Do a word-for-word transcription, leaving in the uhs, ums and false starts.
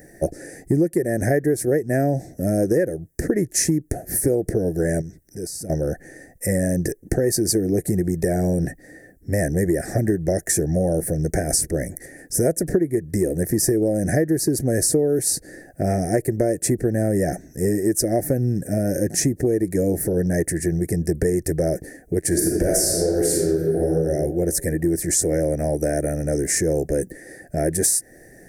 You look at anhydrous right now, uh, they had a pretty cheap fill program this summer, and prices are looking to be down, man, maybe a hundred bucks or more from the past spring. So that's a pretty good deal. And if you say, well, anhydrous is my source, uh, I can buy it cheaper now. Yeah, it, it's often uh, a cheap way to go for nitrogen. We can debate about which is the best source or, or uh, what it's going to do with your soil and all that on another show. But uh, just